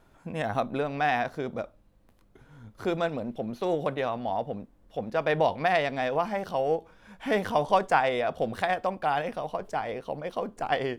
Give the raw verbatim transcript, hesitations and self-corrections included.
เนี่ยครับเรื่องแม่คือแบบคือมันเหมือนผมสู้คนเดียวหมอผมผมจะไปบอกแม่ยังไงว่าให้เขาให้เขาเข้าใจอ่ะผมแค่ต้องการให้เขาเข้าใจเขาไม่เข้าใจ